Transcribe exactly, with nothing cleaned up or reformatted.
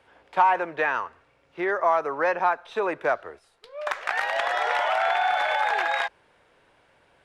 tie them down. Here are the Red Hot Chili Peppers.